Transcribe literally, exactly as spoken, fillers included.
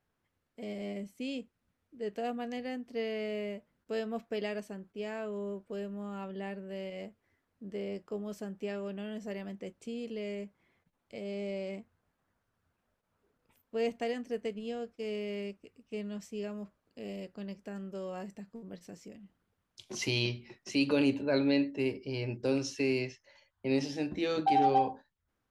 Eh, sí, de todas maneras entre podemos pelar a Santiago, podemos hablar de, de cómo Santiago no necesariamente es Chile. eh, Puede estar entretenido que, que- que nos sigamos eh, conectando a estas conversaciones. Sí, sí, Connie, totalmente. Entonces, en ese sentido, quiero